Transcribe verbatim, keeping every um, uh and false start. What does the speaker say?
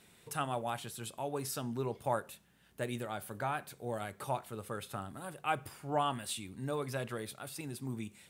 time I watch this, there's always some little part that either I forgot or I caught for the first time. And I've, I promise you, no exaggeration, I've seen this movie